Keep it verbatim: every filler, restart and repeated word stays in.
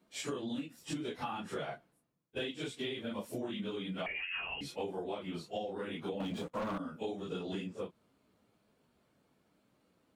linked to the contract. They just gave him a forty million dollars over what he was already going to earn over the length of